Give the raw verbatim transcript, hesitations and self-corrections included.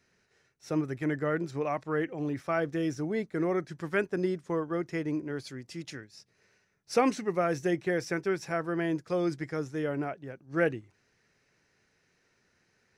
Some of the kindergartens will operate only five days a week in order to prevent the need for rotating nursery teachers. Some supervised daycare centers have remained closed because they are not yet ready.